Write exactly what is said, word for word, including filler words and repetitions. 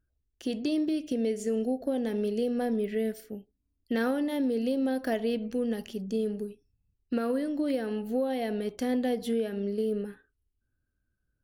Kidimbi kimezungukwa na milima mirefu. Naona milima karibu na kidimbwi. Mawingu ya mvua yametanda juu ya mlima.